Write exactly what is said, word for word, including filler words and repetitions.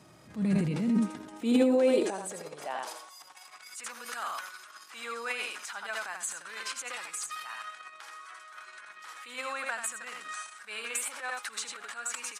보내드리는 비오에이 방송입니다. 지금부터 비오에이 저녁 방송을 시작하겠습니다. 비오에이 방송은 매일 새벽 두 시부터 세 시까지